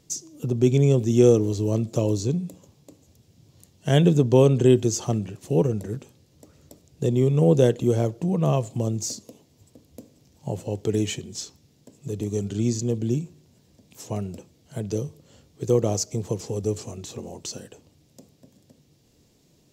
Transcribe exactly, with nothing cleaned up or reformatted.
at the beginning of the year was one thousand, and if the burn rate is one hundred, four hundred, then you know that you have two and a half months of operations that you can reasonably fund at the without asking for further funds from outside.